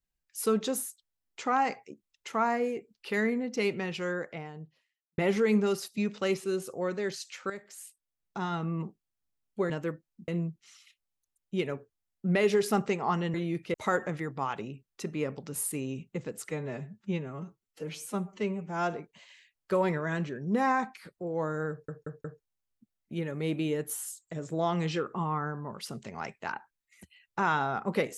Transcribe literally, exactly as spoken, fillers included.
So just try, try carrying a tape measure and measuring those few places, or there's tricks um, where another, and, you know, measure something on an you can part of your body to be able to see if it's going to, you know, there's something about it going around your neck, or, or, you know, maybe it's as long as your arm or something like that. Uh, okay.